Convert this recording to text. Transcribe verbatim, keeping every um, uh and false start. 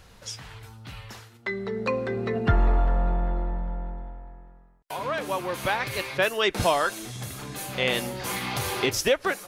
All right, well, we're back at Fenway Park, and it's different.